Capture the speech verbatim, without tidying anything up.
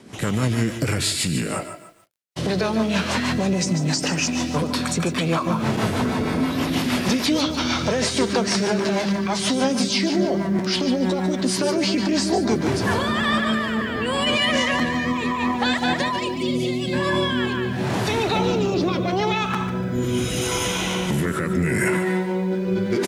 канале «Россия». Видал меня? Болезнь у меня страшная. Вот к тебе приехала. Дитё растет как сирота. А все ради чего? Чтобы у какой-то старухи прислугой быть. Ты никому не нужна, поняла? Выходные.